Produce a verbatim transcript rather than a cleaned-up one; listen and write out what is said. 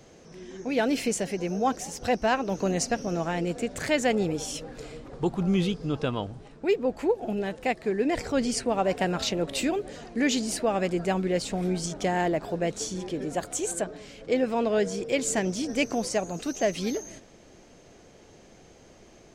Oui, en effet, ça fait des mois que ça se prépare, donc on espère qu'on aura un été très animé. Beaucoup de musique notamment. Oui, beaucoup. On n'a qu'à que le mercredi soir avec un marché nocturne, le jeudi soir avec des déambulations musicales, acrobatiques et des artistes, et le vendredi et le samedi, des concerts dans toute la ville.